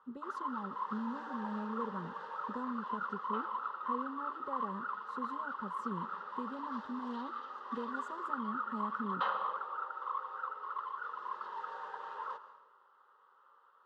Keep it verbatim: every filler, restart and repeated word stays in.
बे समाव नुनो मोननाया लोरबां, गावनि पार्टीखौ हायुंआरि दारा सुजु आफादसिम दैदेनलांफिननायाव देरहासार जानो हायाखैमोन।